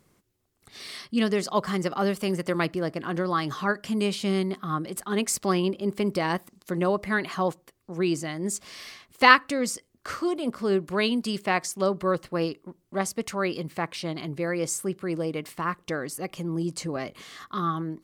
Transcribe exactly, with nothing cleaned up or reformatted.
You know, there's all kinds of other things that there might be like an underlying heart condition. Um, it's unexplained infant death for no apparent health reasons. Factors could include brain defects, low birth weight, respiratory infection, and various sleep-related factors that can lead to it. Um,